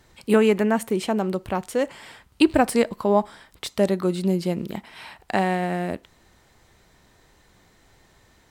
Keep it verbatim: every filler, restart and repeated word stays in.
I o jedenastej siadam do pracy i pracuję około cztery godziny dziennie.